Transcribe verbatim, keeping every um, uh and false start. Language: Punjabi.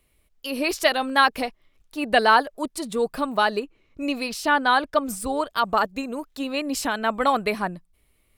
ਇਹ ਸ਼ਰਮਨਾਕ ਹੈ ਕੀ ਦਲਾਲ ਉੱਚ ਜੋਖ਼ਮ ਵਾਲੇ ਨਿਵੇਸ਼ਾਂ ਨਾਲ ਕਮਜ਼ੋਰ ਆਬਾਦੀ ਨੂੰ ਕਿਵੇਂ ਨਿਸ਼ਾਨਾ ਬਣਾਉਂਦੇ ਹਨ।